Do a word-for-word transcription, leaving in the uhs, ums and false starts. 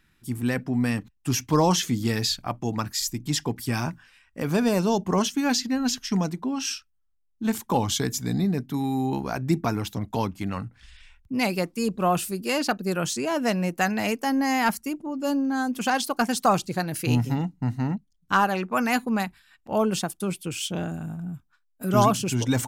και βλέπουμε τους πρόσφυγες από μαρξιστική σκοπιά. Ε, βέβαια εδώ ο πρόσφυγας είναι ένας αξιωματικός λευκός, έτσι δεν είναι, του αντίπαλος των κόκκινων. Ναι, γιατί οι πρόσφυγες από τη Ρωσία δεν ήταν, ήταν αυτοί που δεν τους άρεσε το καθεστώς και είχαν φύγει. Mm-hmm, mm-hmm. Άρα λοιπόν έχουμε όλους αυτούς τους ε, Ρώσους. Τους, τους